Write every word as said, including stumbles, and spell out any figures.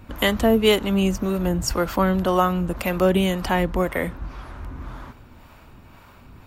Anti-Vietnamese movements were formed along the Cambodian-Thai border.